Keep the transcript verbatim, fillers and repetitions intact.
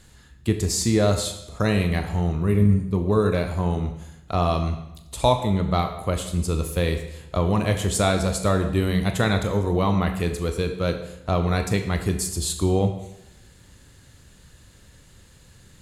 get to see us praying at home, reading the Word at home, um, talking about questions of the faith. Uh, one exercise I started doing, I try not to overwhelm my kids with it, but uh, when I take my kids to school,